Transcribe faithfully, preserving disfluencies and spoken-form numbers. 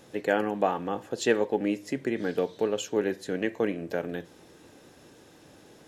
l'americano Obama faceva comizi prima e dopo la sua elezione con Internet.